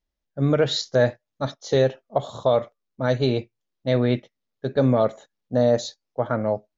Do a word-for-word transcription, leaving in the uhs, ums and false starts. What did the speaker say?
Ym mryste, natur, ochr, mae hi, newid, dy gymorth, nes, gwahanol.